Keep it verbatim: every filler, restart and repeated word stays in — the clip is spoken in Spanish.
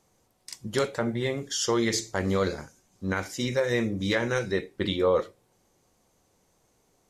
Yo también soy española, nacida en Viana de Prior.